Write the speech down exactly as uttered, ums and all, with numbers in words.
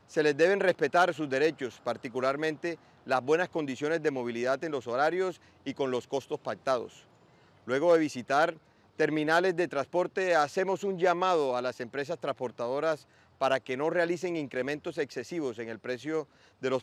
Se les deben respetar sus derechos, particularmente las buenas condiciones de movilidad en los horarios y con los costos pactados. Luego de visitar terminales de transporte, hacemos un llamado a las empresas transportadoras para que no realicen incrementos excesivos en el precio de los